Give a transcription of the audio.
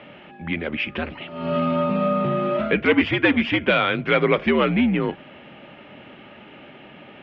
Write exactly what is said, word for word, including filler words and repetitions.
viene a visitarme. Entre visita y visita, entre adoración al niño